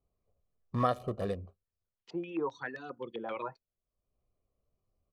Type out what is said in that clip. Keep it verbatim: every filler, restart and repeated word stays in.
más su talento. Sí, ojalá, porque la verdad